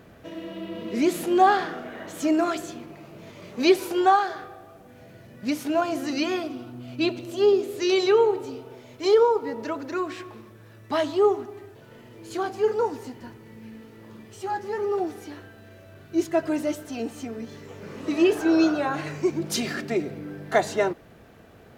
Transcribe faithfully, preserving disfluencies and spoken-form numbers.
Весна, синосик, весна, весной звери, и птицы, и люди любят друг дружку, поют. Все отвернулся-то, все отвернулся. И с какой застенчивый, весь у меня. Тихо ты, Касьян.